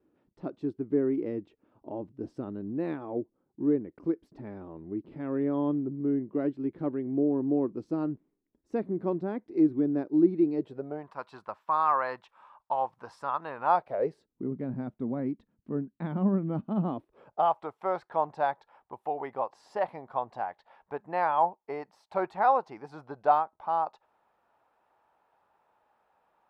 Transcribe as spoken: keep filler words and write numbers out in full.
touches the very edge of the sun. And now we're in Eclipse Town. We carry on, the moon gradually covering more and more of the sun. Second contact is when that leading edge of the moon touches the far edge of the sun. And in our case, we were going to have to wait for an hour and a half after first contact before we got second contact. But now it's totality. This is the dark part